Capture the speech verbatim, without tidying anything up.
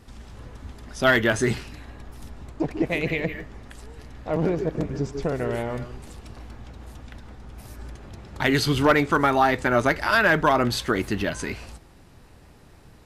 Sorry, Jesse. Okay. I was gonna just turn around. I just was running for my life, and I was like, ah, and I brought him straight to Jesse.